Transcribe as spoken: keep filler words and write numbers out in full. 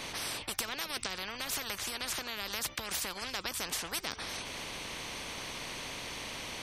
y que van a votar en unas elecciones generales por segunda vez en su vida.